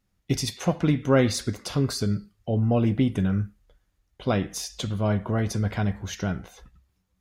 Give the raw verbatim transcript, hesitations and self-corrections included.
It is properly braced with tungsten or molybdenum plates to provide greater mechanical strength.